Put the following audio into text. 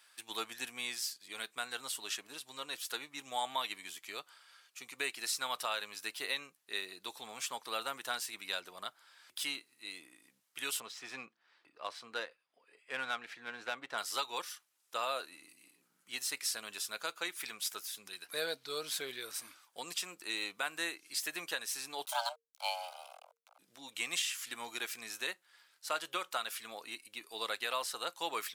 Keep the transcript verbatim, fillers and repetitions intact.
Biz bulabilir miyiz? Yönetmenlere nasıl ulaşabiliriz? Bunların hepsi tabii bir muamma gibi gözüküyor. Çünkü belki de sinema tarihimizdeki en e, dokunulmamış noktalardan bir tanesi gibi geldi bana. Ki e, biliyorsunuz sizin aslında en önemli filmlerinizden bir tanesi Zagor. Daha e, yedi sekiz sene öncesine kadar kayıp film statüsündeydi. Evet, doğru söylüyorsun. Onun için e, ben de istedim ki hani sizin o bu geniş filmografinizde sadece dört tane film olarak yer alsa da kovboy